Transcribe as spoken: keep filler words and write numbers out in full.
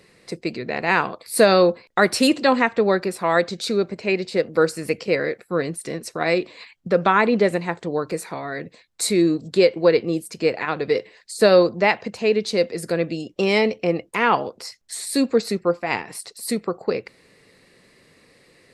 to figure that out. So our teeth don't have to work as hard to chew a potato chip versus a carrot, for instance, right? The body doesn't have to work as hard to get what it needs to get out of it. So that potato chip is going to be in and out super, super fast, super quick.